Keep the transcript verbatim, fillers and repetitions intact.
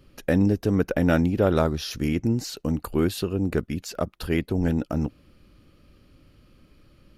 endete mit einer Niederlage Schwedens und größeren Gebietsabtretungen an